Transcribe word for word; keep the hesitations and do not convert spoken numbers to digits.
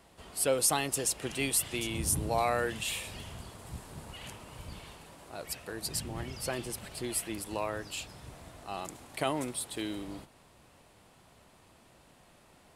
So scientists produced these large, oh, that's birds this morning. Scientists produced these large um, cones to